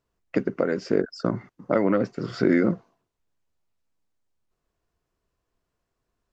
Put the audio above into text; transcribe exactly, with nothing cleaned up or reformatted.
¿Qué te parece eso? ¿Alguna vez te ha sucedido?